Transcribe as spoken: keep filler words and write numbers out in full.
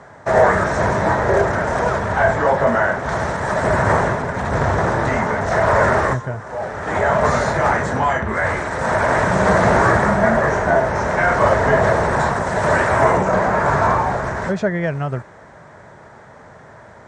Orders. At your command. Demons. Okay. The Emperor guides my blade. Ever vigilant. I wish I could get another